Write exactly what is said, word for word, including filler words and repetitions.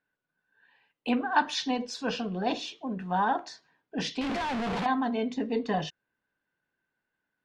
Im Abschnitt zwischen Lech und Warth besteht eine permanente Wintersperre.